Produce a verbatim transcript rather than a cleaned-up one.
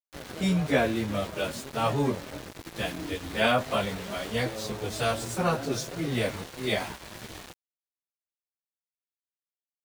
hingga lima belas tahun dan denda paling banyak sebesar seratus miliar rupiah.